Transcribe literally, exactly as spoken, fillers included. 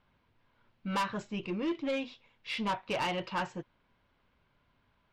Mach es dir gemütlich, schnapp dir eine Tasse